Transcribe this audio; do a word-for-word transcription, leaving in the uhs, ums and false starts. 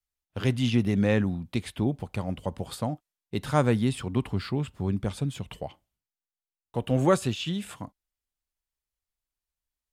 rédiger des mails ou textos pour quarante-trois pour cent et travailler sur d'autres choses pour une personne sur trois. Quand on voit ces chiffres,